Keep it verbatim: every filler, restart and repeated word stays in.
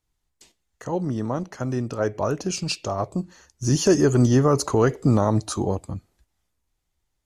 Kaum jemand kann den drei baltischen Staaten sicher ihren jeweils korrekten Namen zuordnen.